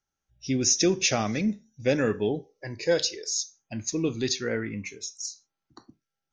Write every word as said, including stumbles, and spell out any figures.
He was still charming, venerable, and courteous, and full of literary interests.